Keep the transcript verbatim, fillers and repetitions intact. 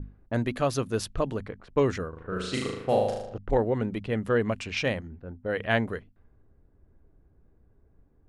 and because of this public exposure of her secret fault, the poor woman became very much ashamed and very angry.